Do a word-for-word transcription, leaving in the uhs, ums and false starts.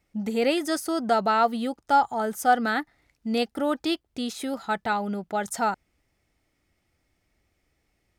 धेरैजसो दबाउयुक्त अल्सरमा necrotic tissue हटाउनुपर्छ।